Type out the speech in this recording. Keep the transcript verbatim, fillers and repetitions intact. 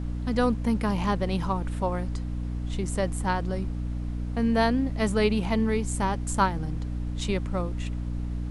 I don't think I have any heart for it, she said sadly. And then, as Lady Henry sat silent, she approached.